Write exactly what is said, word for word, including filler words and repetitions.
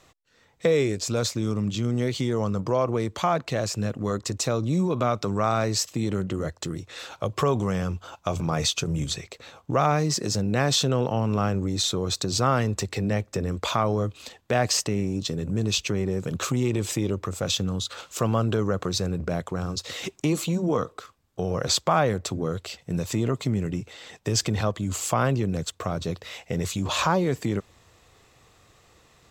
Hey, it's Leslie Odom Junior here on the Broadway Podcast Network to tell you about the Rise Theater Directory, a program of Maestro Music. Rise is a national online resource designed to connect and empower backstage and administrative and creative theater professionals from underrepresented backgrounds. If you work or aspire to work in the theater community, this can help you find your next project. And if you hire theater